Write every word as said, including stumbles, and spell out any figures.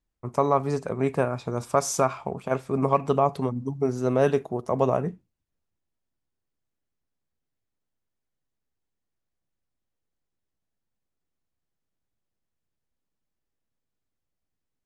مطلع فيزا امريكا عشان اتفسح ومش عارف ايه، النهارده بعته مندوب من الزمالك واتقبض عليه.